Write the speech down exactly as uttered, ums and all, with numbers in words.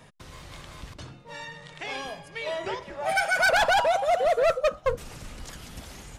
Hey, oh, it's me! Oh,